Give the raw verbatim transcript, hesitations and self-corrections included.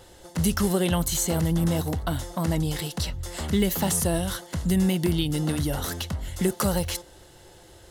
Découvrez l'anti-cerne numéro un en Amérique. L'effaceur de Maybelline New York. Le correcteur